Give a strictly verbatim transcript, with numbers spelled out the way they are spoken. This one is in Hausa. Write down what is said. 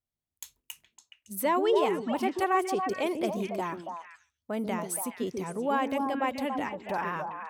Zawiya matattara ce ta 'yan ɗariƙa wanda suke taruwa don gabatar da addu'a.